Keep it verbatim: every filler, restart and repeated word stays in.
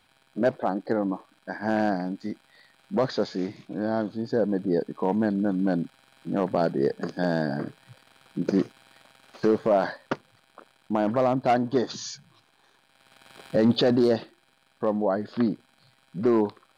me pranker no aha nti boxer si ya nti say me dey comment men men no bad dey aha nti so far my Valentine gifts enche there from wifey though